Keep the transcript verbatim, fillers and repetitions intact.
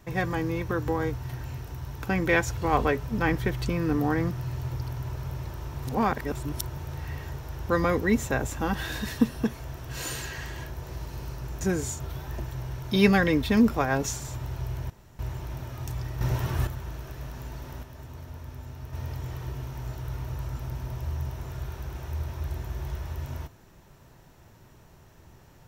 I had my neighbor boy playing basketball at like nine fifteen in the morning. What? I guess remote recess, huh? This is e-learning gym class.